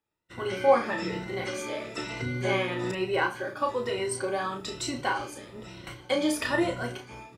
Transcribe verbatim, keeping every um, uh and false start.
twenty-four hundred the next day. Then maybe after a couple days go down to two thousand. And just cut it like